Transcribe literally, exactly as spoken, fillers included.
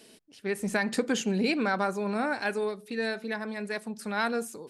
ich will jetzt nicht sagen typischem Leben, aber so, ne? Also viele, viele haben ja ein sehr funktionales